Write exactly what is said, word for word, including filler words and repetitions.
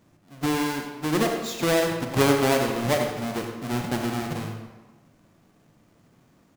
they, they will not strive to grow more than what is needed, you know, for video game.